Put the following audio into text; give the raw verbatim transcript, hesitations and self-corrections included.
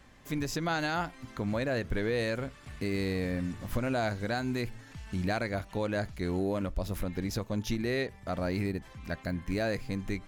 Fin de semana, como era de prever, eh, fueron las grandes y largas colas que hubo en los pasos fronterizos con Chile a raíz de la cantidad de gente